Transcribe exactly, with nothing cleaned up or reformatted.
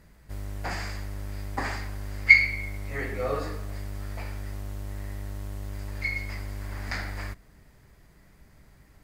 Here it goes.